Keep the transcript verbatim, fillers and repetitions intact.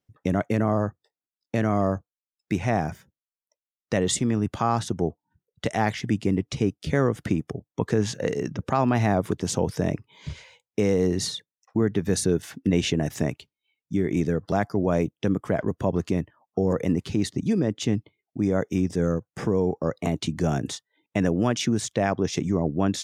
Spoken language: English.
in our in our in our behalf that is humanly possible to actually begin to take care of people. Because uh, the problem I have with this whole thing is we're a divisive nation, I think. You're either black or white, Democrat, Republican, or in the case that you mentioned, we are either pro or anti-guns. And then once you establish that you're on one